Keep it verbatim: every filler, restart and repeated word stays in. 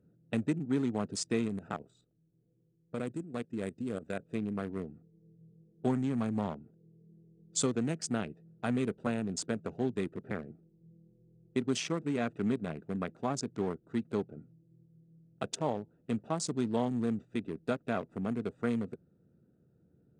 and didn't really want to stay in the house. But I didn't like the idea of that thing in my room. Or near my mom. So the next night, I made a plan and spent the whole day preparing. It was shortly after midnight when my closet door creaked open. A tall, impossibly long-limbed figure ducked out from under the frame of the